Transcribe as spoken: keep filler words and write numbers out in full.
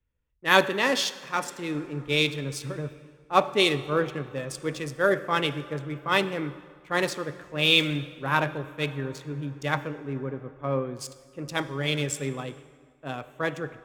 Now, Dinesh has to engage in a sort of updated version of this, which is very funny because we find him trying to sort of claim radical figures who he definitely would have opposed contemporaneously, like uh, Frederick